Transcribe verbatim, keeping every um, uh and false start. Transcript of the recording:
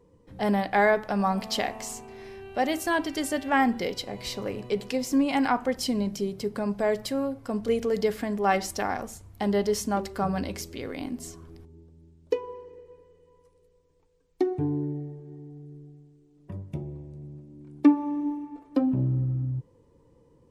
and an Arab among Czechs. But it's not a disadvantage, actually. It gives me an opportunity to compare two completely different lifestyles, and that is not common experience.